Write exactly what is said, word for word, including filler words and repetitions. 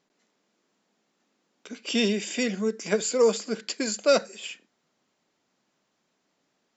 какие фильмы для взрослых ты знаешь